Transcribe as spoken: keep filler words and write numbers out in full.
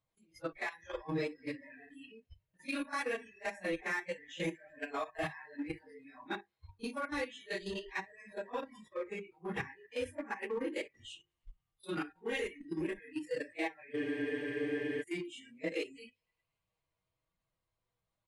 di sbloccaggio o metodi alternativi, sviluppare l'attività stanicale del Centro per la lotta al mesotelioma, informare i cittadini attraverso appositi sportelli comunali e informare nuovi tecnici. Sono alcune le misure previste dal piano sedici duemilaventi